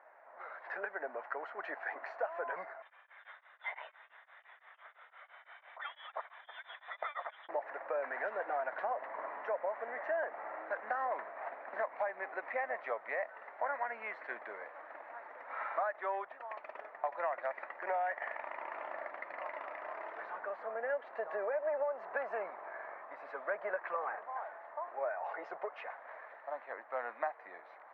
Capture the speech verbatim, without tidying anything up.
Delivering them, of course. What do you think? Stuffing them? I'm off to Birmingham at nine o'clock. Drop off and return. But no, you've not paid me for the piano job yet. Why don't one of you two do it? Right, George. Oh, good night, Duff. Good night. I've got something else to do. Everyone's busy. This is a regular client. Well, he's a butcher. I don't care if it's Bernard Matthews.